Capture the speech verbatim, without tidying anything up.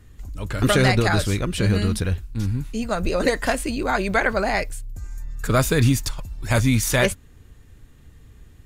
Okay. I'm sure he'll do couch. it this week. I'm sure mm-hmm. he'll do it today. Mm-hmm. He's going to be on there cussing you out. You better relax. Because I said he's, t- has he sat... It's